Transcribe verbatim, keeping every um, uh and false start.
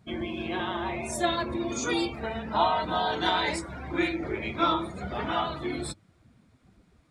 Stop your shriek and harmonize. Quick, quick, go, come out to